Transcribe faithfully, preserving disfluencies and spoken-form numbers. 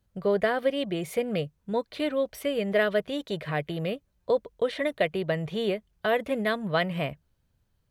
Godavari basin में मुख्य रूप से इंद्रावती की घाटी में उप उष्णकटिबंधीय अर्ध नम वन हैं।